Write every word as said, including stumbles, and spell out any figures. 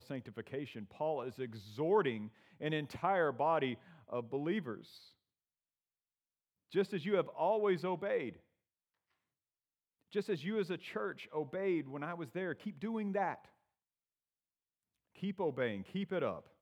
sanctification. Paul is exhorting an entire body of believers. Just as you have always obeyed, just as you as a church obeyed when I was there, keep doing that. Keep obeying, keep it up.